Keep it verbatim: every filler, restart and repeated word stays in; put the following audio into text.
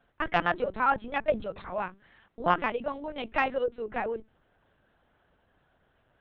啊，敢若石头啊，真正变石头啊！我甲你讲，阮的钙好处，钙阮。